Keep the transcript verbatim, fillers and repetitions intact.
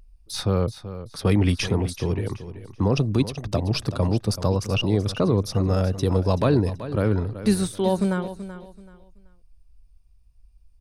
к своим личным историям. Может быть, потому что кому-то стало сложнее высказываться на темы глобальные, правильно? Безусловно.